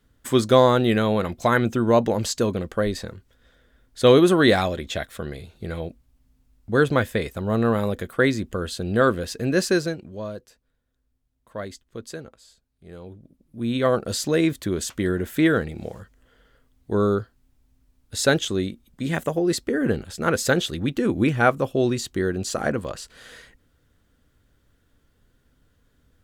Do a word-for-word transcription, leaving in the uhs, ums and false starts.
was gone, you know, and I'm climbing through rubble, I'm still going to praise him. So it was a reality check for me, you know. Where's my faith? I'm running around like a crazy person, nervous, and this isn't what Christ puts in us. You know, we aren't a slave to a spirit of fear anymore. We're essentially, we have the Holy Spirit in us. Not essentially, we do. We have the Holy Spirit inside of us.